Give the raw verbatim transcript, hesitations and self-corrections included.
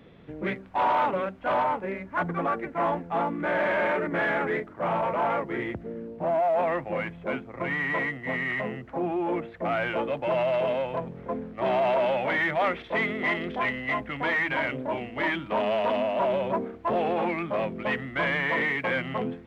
We are a jolly, happy-go-lucky throng, a merry, merry crowd are we. Our voices ringing to skies above. Now we are singing, singing to maidens whom we love. Oh, lovely maidens,